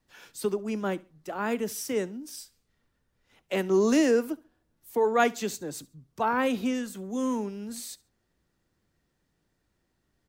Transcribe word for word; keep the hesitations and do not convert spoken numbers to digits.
so that we might die to sins and live for righteousness. By his wounds